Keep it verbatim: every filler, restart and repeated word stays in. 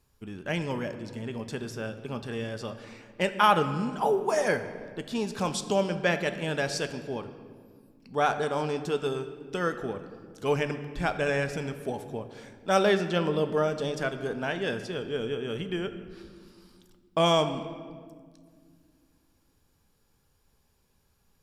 I ain't gonna react to this game. They're gonna tear this ass, they're gonna tear their ass up. And out of nowhere, the Kings come storming back at the end of that second quarter. Right that on into the third quarter. Go ahead and tap that ass in the fourth quarter. Now, ladies and gentlemen, LeBron James had a good night. Yes, yeah, yeah, yeah, yeah, he did. Um,